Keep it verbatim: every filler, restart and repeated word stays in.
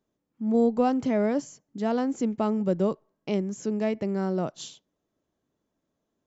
Moh Guan Terrace Jalan Simpang Bedok and Sungei Tengah Lodge